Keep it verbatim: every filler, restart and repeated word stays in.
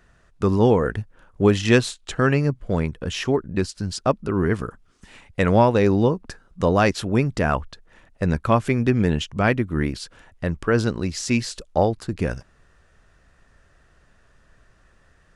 The Lord was just turning a point a short distance up the river, and while they looked, the lights winked out, and the coughing diminished by degrees, and presently ceased altogether.